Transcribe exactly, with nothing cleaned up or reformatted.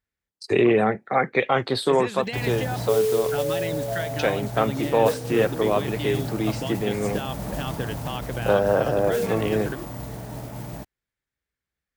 Sì, an anche anche This solo il is The fatto Dan che di Show. Uh, solito, my name is Craig ceh Collins, in filling tanti in posti for è Three White probabile che i Dudes. A turisti bunch of vengono stuff out there to talk about. Uh, the ehm, president non answered a